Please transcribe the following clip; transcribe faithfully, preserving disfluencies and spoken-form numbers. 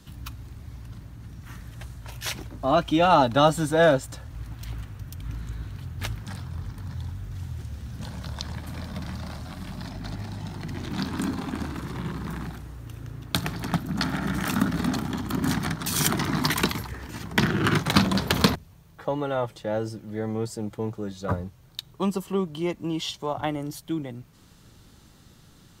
Ach ja, das ist es. Kommen auf, Chaz, wir müssen pünktlich sein. Unser Flug geht nicht vor einen Stunden.